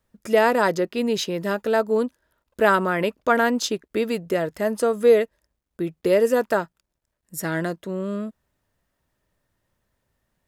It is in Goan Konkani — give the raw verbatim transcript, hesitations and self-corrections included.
इतल्या राजकी निशेधांक लागून प्रामाणीकपणान शिकपी विद्यार्थ्यांचो वेळ पिड्डेर जाता, जाणा तूं?